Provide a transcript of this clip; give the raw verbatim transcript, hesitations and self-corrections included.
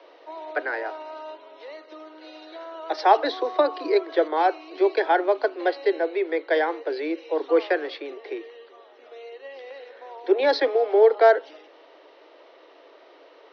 बनाया। असहाबे सूफा की एक जमात जो कि हर वक्त मस्जिद नबी में कयाम पजीर और गोशा नशीन थी, दुनिया से मुंह मोड़कर